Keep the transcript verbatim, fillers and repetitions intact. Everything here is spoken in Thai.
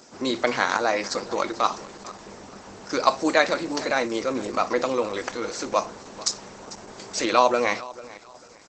มีปัญหาอะไรส่วนตัวหรือเปล่าคือเอาพูดได้เท่าที่พูดก็ได้มีก็มีแบบไม่ต้องลงลึกเลยรู้สึกว่าสี่รอบแล้วไง